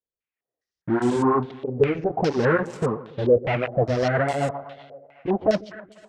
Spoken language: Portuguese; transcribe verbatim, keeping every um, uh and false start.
E desde o começo, ele estava com a galera. Não tinha